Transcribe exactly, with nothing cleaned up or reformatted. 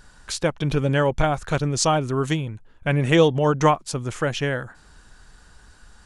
stepped into the narrow path cut in the side of the ravine, and inhaled more draughts of the fresh air.